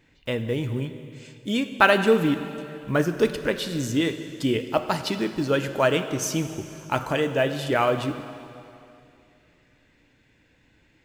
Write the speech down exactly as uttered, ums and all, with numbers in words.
É bem ruim. E para de ouvir. Mas eu tô aqui para te dizer que a partir do episódio quarenta e cinco, a qualidade de áudio